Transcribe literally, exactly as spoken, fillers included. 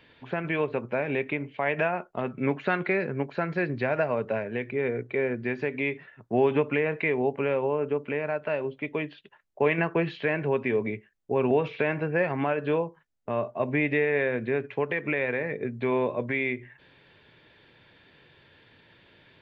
नुकसान भी हो सकता है, लेकिन फायदा अ, नुकसान के नुकसान से ज्यादा होता है। लेकिन के जैसे कि वो जो प्लेयर के वो प्लेयर वो जो प्लेयर आता है उसकी कोई कोई ना कोई स्ट्रेंथ होती होगी, और वो स्ट्रेंथ से हमारे जो अ, अभी जो जो छोटे प्लेयर है जो अभी